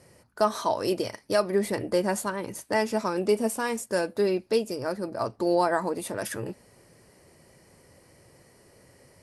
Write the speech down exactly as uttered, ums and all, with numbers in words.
更好一点，要不就选 data science， 但是好像 data science 的对背景要求比较多，然后我就选了生。